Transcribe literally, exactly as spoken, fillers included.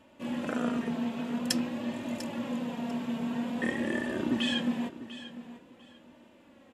Um, and